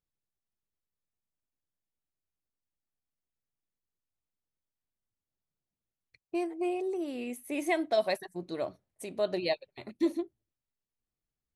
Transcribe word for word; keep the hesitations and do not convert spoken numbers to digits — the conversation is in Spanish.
¡Qué deli! Sí se antoja ese futuro. Sí podría verme.